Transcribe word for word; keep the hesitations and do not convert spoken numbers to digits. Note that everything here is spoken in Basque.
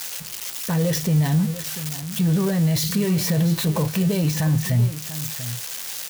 Palestinan, juduen espioi zerbitzuko kide izan zen.